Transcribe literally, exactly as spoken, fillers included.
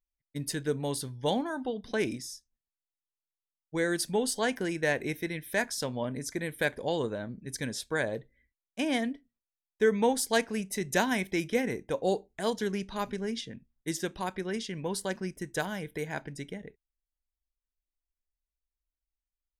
into the most vulnerable place where it's most likely that if it infects someone, it's going to infect all of them. It's going to spread. And they're most likely to die if they get it. The old elderly population is the population most likely to die if they happen to get it.